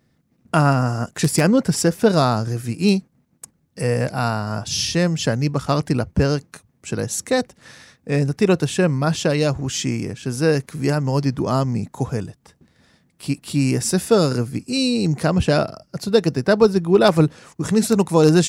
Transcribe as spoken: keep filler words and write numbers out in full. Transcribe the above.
כשסיימנו את הספר הרביעי, השם שאני בחרתי לפרק של העסקת, נתתי לו את השם מה שהיה הוא שיהיה, שזה קביעה מאוד ידועה מקהלת. כי, כי הספר הרביעי, עם כמה שהיה, את צודקת, הייתה בו איזה גאולה, אבל הוא הכניס לנו כבר לזה